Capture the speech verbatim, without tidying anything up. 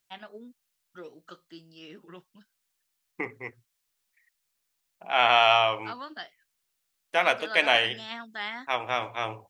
nó uống rượu cực kỳ nhiều luôn. À, ông có thể chắc là tức cái này nghe không ta? Không không không